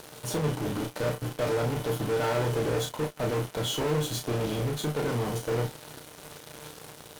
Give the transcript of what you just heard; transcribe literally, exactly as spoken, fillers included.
L'azione pubblica, il Parlamento federale tedesco adotta solo sistemi Linux per le nuove installazioni.